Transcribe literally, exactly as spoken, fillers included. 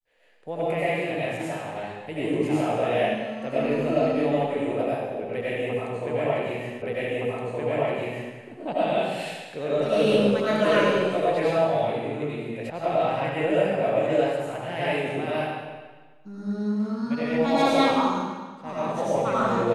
เพราะว่ามันใกล้ขึ้นกับที่สาวไงให้อยู่ที่สาวเลยแหละแต่ประเด็นคือเราไปลองไปอยู่แล้วแบบโอ้โหไปเรียนฝั่งทนไม่ไหวจริงไปเรียนฝั่งทนไม่ไหวจริงก็จริงมันยังไงก็ไปเช่าหออยู่ดีแต่ชอบแบบหาเยอะเลยแบบว่าเดือนภาษาไทยถูกมากไม่ได้เรียนหอใช่ครับผม